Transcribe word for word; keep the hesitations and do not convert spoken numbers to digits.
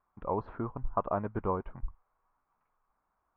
Und Ausführen hat eine Bedeutung.